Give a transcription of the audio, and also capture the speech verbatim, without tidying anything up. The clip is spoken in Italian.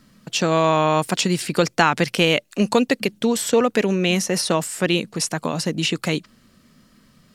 Faccio, faccio difficoltà, perché un conto è che tu solo per un mese soffri questa cosa e dici ok,